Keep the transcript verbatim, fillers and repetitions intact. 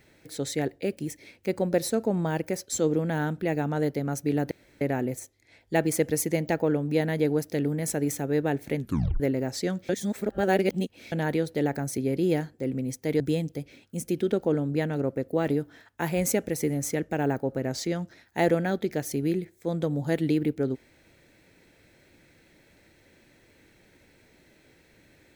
social X, que conversó con Márquez sobre una amplia gama de temas bilaterales. La vicepresidenta colombiana llegó este lunes a Addis Abeba al frente de la delegación de funcionarios de la Cancillería, del Ministerio de Ambiente, Instituto Colombiano Agropecuario, Agencia Presidencial para la Cooperación, Aeronáutica Civil, Fondo Mujer Libre y Productiva.